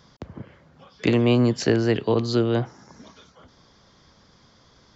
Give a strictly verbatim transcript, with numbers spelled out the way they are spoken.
пельмени цезарь отзывы